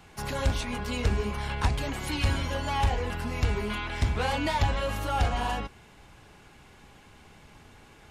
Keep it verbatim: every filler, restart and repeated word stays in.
Country dearly, I can feel the letter clearly, but I never thought I'd